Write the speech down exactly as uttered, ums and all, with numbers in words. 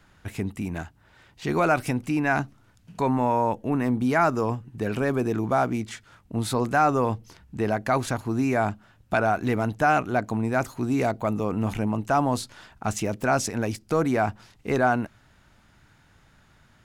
Argentina. Llegó a la Argentina como un enviado del Rebbe de Lubavitch, un soldado de la causa judía para levantar la comunidad judía. Cuando nos remontamos hacia atrás en la historia, eran